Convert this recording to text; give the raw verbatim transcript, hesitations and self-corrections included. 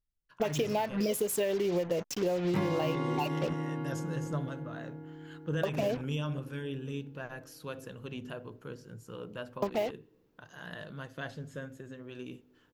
But you're not necessarily with it. You don't really like like it. That's that's not my vibe. But then okay. again, me, I'm a very laid back, sweats and hoodie type of person. So that's probably okay. it. I, my fashion sense isn't really